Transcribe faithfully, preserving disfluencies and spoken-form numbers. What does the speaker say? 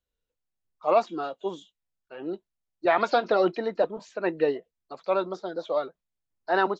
خلاص ما طز. فاهمني؟ يعني مثلا انت لو قلت لي انت هتموت السنه الجايه، نفترض مثلا ده سؤالك، انا هموت